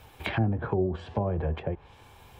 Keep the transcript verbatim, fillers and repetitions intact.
mechanical spider chase.